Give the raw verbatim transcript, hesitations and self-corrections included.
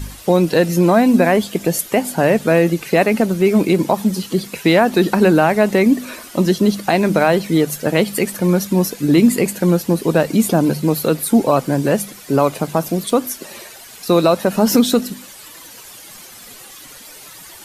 Und äh, diesen neuen Bereich gibt es deshalb, weil die Querdenkerbewegung eben offensichtlich quer durch alle Lager denkt und sich nicht einem Bereich wie jetzt Rechtsextremismus, Linksextremismus oder Islamismus äh, zuordnen lässt, laut Verfassungsschutz. So, laut Verfassungsschutz